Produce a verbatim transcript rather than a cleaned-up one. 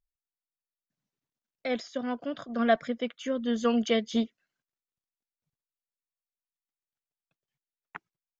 Elle se rencontre dans la préfecture de Zhangjiajie.